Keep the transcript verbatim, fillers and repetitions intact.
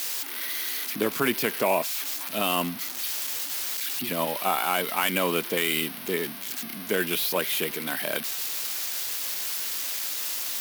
they're pretty ticked off. Um, you know, I, I know that they, they, they're just like shaking their head.